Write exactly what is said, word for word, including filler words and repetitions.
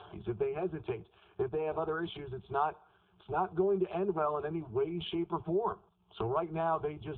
if they hesitate, if they have other issues, it's not, it's not going to end well in any way, shape, or form. So right now, they just